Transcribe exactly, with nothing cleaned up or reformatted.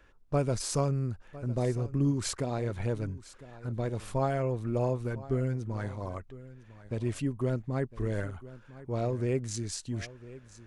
by the sun and by the blue sky of heaven, and by the fire of love that burns my heart, that if you grant my prayer, while they exist, you